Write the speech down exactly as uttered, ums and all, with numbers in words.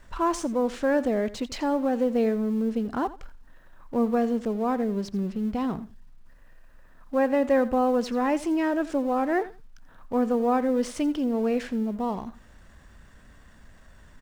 possible further to tell whether they were moving up or whether the water was moving down, whether their ball was rising out of the water or the water was sinking away from the ball.